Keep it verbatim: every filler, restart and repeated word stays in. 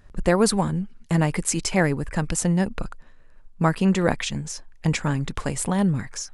But there was one, and I could see Terry with compass and notebook, marking directions and trying to place landmarks.